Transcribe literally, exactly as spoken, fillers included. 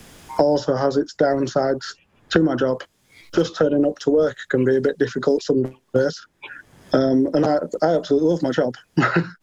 also has its downsides to my job. Just turning up to work can be a bit difficult some days. Um, and I, I absolutely love my job.